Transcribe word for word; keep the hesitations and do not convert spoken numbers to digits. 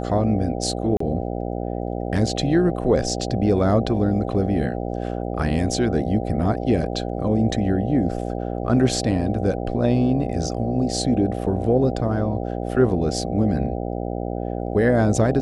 convent school. As to your request to be allowed to learn the clavier, I answer that you cannot yet, owing to your youth, understand that playing is only suited for volatile, frivolous women, whereas I